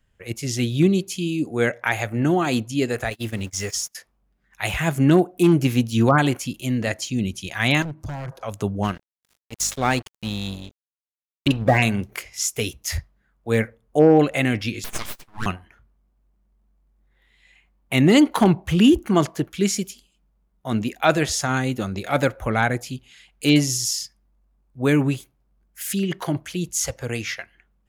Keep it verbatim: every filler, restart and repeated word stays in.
It is a unity where I have no idea that I even exist. I have no individuality in that unity. I am part of the one. It's like the Big Bang state where all energy is just one. And then complete multiplicity on the other side, on the other polarity, is where we feel complete separation.